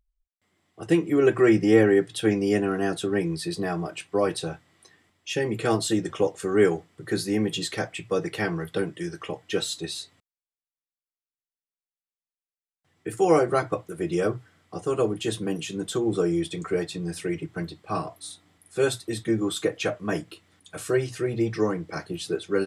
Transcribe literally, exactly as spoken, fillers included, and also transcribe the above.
I think you will agree the area between the inner and outer rings is now much brighter. Shame you can't see the clock for real, because the images captured by the camera don't do the clock justice. Before I wrap up the video, I thought I would just mention the tools I used in creating the three D printed parts. First is Google SketchUp Make, a free three D drawing package that's relatively